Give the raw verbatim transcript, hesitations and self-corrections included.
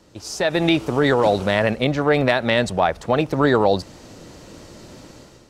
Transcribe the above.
A seventy-three-year-old man and injuring that man's wife. twenty-three-year-olds